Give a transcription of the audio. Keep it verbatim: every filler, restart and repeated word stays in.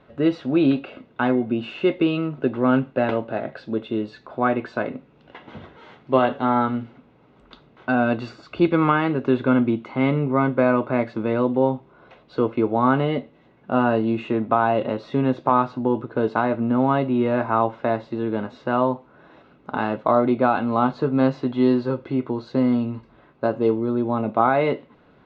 This week, I will be shipping the Grunt Battle Packs, which is quite exciting. But, um, uh, just keep in mind that there's going to be ten Grunt Battle Packs available. So if you want it, uh, you should buy it as soon as possible, because I have no idea how fast these are going to sell. I've already gotten lots of messages of people saying that they really want to buy it.